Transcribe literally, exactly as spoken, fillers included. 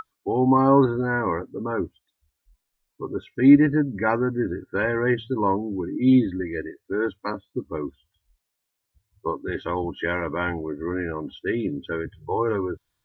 four miles an hour at the most, but the speed it had gathered as it fair raced along would easily get it first past the post. But this old char a banc was running on steam, so its boiler was